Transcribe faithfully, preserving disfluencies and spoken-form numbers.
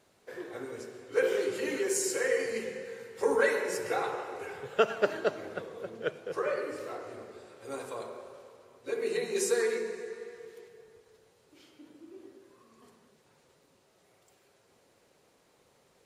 Anyways, let me hear you say, praise God. You know, praise God. You know. And I thought, let me hear you say,